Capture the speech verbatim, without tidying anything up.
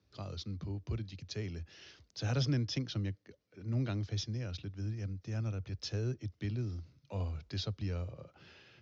grad sådan på, på det digitale, så er der sådan en ting, som jeg nogle gange fascinerer os lidt ved, jamen det er, når der bliver taget et billede, og det så bliver